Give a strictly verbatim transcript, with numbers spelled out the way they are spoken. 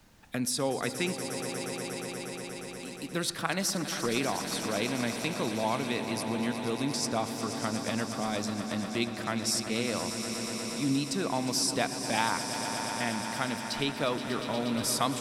And so I think there's kind of some trade-offs, right? And I think a lot of it is when you're building stuff for kind of enterprise and, and big kind of scale, you need to almost step back and kind of take out your own assumptions